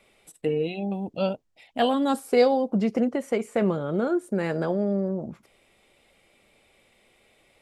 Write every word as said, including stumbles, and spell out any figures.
Nasceu, ah, ela nasceu de trinta e seis semanas, né? Não